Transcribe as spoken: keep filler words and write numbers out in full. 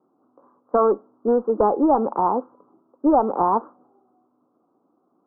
So use the E M S, E M F